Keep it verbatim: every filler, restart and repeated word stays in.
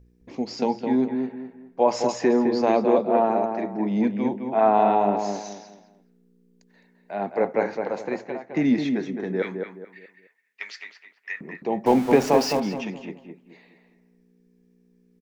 função que possa ser usado, atribuído às, para as três características, entendeu? Então, vamos pensar o seguinte aqui.